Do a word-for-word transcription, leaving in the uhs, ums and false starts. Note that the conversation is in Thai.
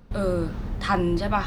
เออทันใช่ปะ